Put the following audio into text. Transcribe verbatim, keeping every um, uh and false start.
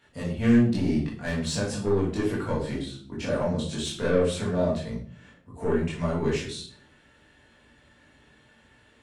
And here indeed I am sensible of difficulties which I almost despair of surmounting according to my wishes.